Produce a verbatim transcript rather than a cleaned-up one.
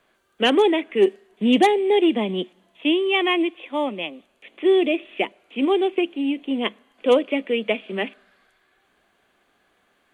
まもなくにばん乗り場に新山口方面普通列車下関行きが到着いたします。